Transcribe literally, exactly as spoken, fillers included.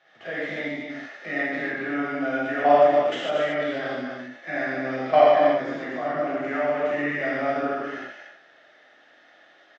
taking into doing uh, geological studies and, and uh, talking with the Department of Geology and other